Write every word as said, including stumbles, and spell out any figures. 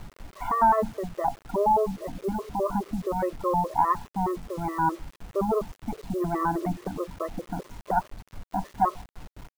has is that gold, that beautiful hunky-dory gold accents around the little stitching around. It makes it look like it's a stuffed, a stuffed